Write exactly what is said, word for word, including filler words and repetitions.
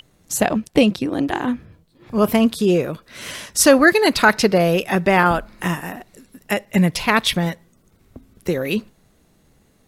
So thank you, Linda. Well, thank you. So we're going to talk today about uh, a, an attachment theory.